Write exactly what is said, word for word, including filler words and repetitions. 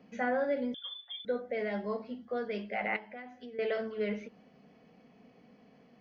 egresado del Instituto Pedagógico de Caracas y de la Universidad